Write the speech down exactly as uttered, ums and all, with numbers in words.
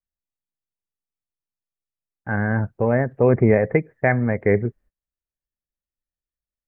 À, tôi tôi thì lại thích xem mấy cái